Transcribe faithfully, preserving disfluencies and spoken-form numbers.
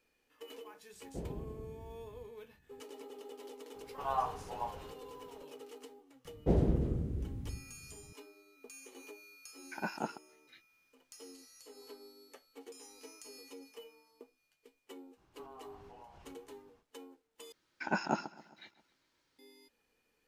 Watch us explode. Ah, wow. Haha. Haha.